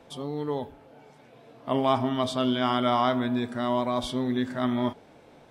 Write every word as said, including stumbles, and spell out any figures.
رسوله. اللهم صل على عبدك ورسولك محمد